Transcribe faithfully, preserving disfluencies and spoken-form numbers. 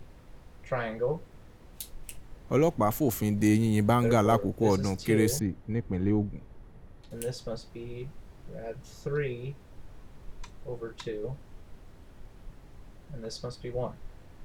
triangle. Ọlọ́pàá fòfin de yínyìn báńgà lákòókò ọdún Kérésì nípínlẹ̀ Ògùn. And this must be, we add three over two. And this must be one.